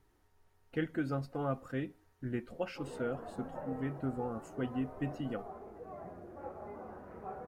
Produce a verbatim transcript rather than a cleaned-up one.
Quelques instants après, les trois chasseurs se trouvaient devant un foyer pétillant.